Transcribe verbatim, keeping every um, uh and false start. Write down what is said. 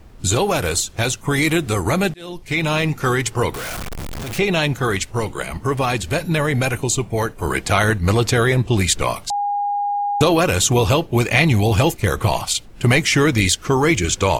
Zoetis has created the Remedill Canine Courage Program. The Canine Courage Program provides veterinary medical support for retired military and police dogs. Zoetis will help with annual health care costs to make sure these courageous dogs